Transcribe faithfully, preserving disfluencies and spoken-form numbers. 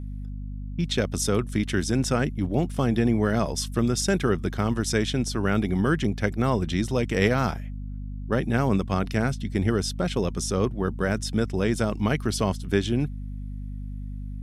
Each episode features insight you won't find anywhere else from the center of the conversation surrounding emerging technologies like A I. Right now in the podcast, you can hear a special episode where Brad Smith lays out Microsoft's vision